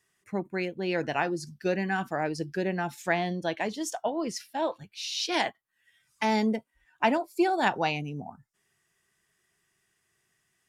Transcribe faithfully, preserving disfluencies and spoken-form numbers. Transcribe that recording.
appropriately, or that I was good enough, or I was a good enough friend. Like I just always felt like shit. And I don't feel that way anymore.